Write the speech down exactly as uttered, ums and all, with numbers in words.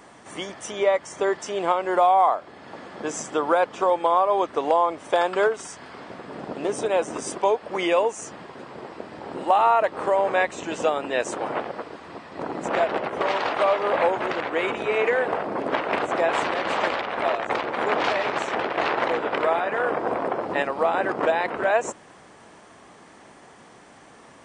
V T X thirteen hundred R. This is the retro model with the long fenders. And this one has the spoke wheels. A lot of chrome extras on this one. It's got the chrome cover over the radiator. It's got some extra uh, foot pegs for the rider and a rider backrest.